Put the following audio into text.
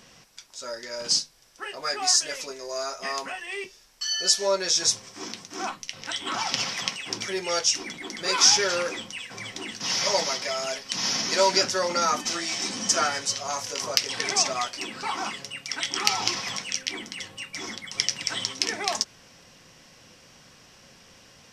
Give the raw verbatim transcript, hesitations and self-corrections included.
Sorry guys, I might be sniffling a lot. Um, this one is just pretty much make sure, oh my god, you don't get thrown off three times off the fucking beanstalk.